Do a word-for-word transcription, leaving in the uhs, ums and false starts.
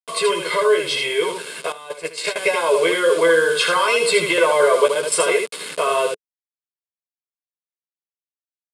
to encourage you uh, to check out. We're, we're trying to get our uh, website uh,